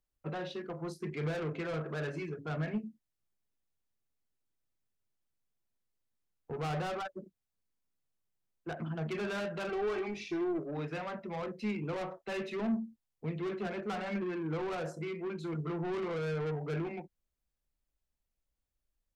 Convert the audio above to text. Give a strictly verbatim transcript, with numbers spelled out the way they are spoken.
فتح الشركه في وسط الجبال وكده، وهتبقى لذيذه، فاهماني؟ وبعدها بقى، لا ما احنا كده، ده ده اللي هو يوم الشروق، وزي ما انت ما قلتي اللي هو في تالت يوم، وانت قلتي هنطلع نعمل اللي هو ثري بولز والبلو هول وابو جالوم.